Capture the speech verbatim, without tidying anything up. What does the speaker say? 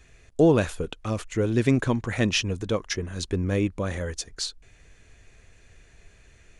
All effort after a living comprehension of the doctrine has been made by heretics.